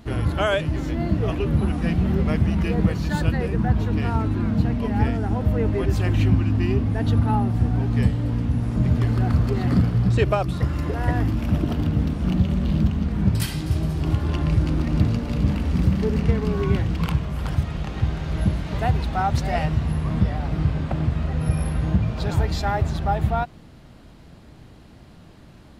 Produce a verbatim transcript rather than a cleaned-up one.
All right. I'll look for the paper. It might be did by this Sunday. The Metropolitan. Okay. Check it okay. out. Hopefully it'll be. What this section week. Would it be in? Metropolitan. Okay. Thank you. Yeah. See you, Pops. Bye. Put the camera over here. That is Bob's dad. Yeah. Just like Sides is my father.